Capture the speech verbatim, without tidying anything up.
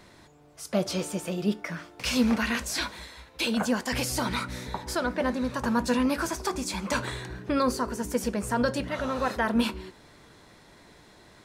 Specie se sei ricco. Che imbarazzo. Che idiota che sono. Sono appena diventata maggiorenne. Cosa sto dicendo? Non so cosa stessi pensando. Ti prego, non guardarmi.